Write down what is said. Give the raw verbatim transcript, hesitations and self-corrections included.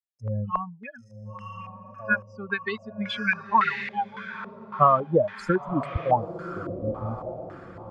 And, um, yeah. And, uh, so they basically shoot in porno. Uh, yeah, surgery is porn.